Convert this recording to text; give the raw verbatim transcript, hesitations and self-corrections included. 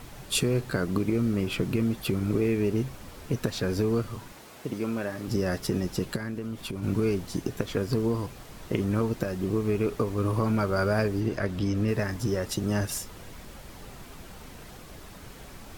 Kicweka guri omu maisho g'emicungwa ebiri etashazibweho eri omu rangi ya kinekye kandi emicungwa egi etashazibweho eine obutaagi bubiri oburiho amababi abiri againe erangi ya kinyaatsi.